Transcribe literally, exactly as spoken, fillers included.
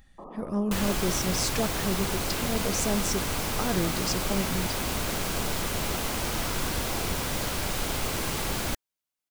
Her own helplessness struck her with a terrible sense of utter disappointment.